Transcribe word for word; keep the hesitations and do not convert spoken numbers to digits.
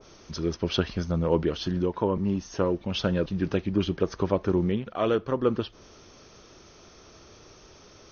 co to jest powszechnie znany objaw, czyli dookoła miejsca ukąszenia, taki duży plackowaty rumień, ale problem też